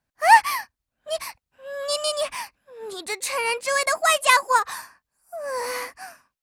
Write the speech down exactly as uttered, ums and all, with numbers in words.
啊！你你你你你这趁人之危的坏家伙！啊